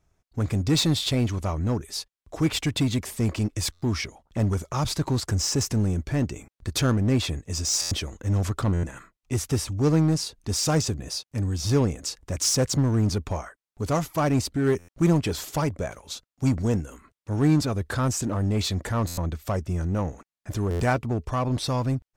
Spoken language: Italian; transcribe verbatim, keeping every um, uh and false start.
When conditions change without notice, quick strategic thinking is crucial, and with obstacles consistently impending, determination is essential in overcoming them. It's this willingness, decisiveness, and resilience that sets Marines apart. With our fighting spirit, we don't just fight battles, we win them. Marines are the constant our nation counts on to fight the unknown, and through adaptable problem solving,